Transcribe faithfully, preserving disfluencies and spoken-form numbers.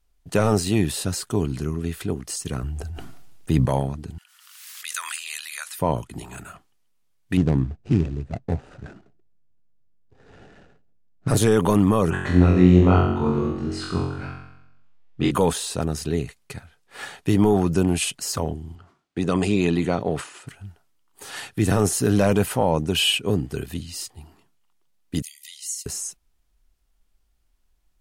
Det är hans ljusa skuldror vid flodstranden, vid baden, vid de heliga tvagningarna, vid de heliga offren. Hans ögon mörknade i mangoluddens skugga, vid gossarnas lekar, vid moderns sång, vid de heliga offren, vid hans lärde faders undervisning, vid vises.